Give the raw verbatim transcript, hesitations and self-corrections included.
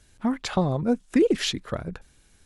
"Our Tom, a thief!" she cried.